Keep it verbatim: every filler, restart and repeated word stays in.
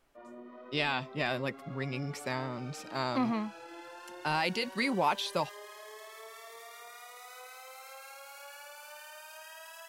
Yeah, yeah, like ringing sounds. Um, mm-hmm. uh, I did rewatch the